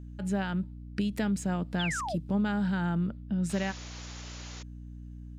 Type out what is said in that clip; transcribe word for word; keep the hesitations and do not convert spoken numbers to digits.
pýtam sa otázky, pomáham, zrea...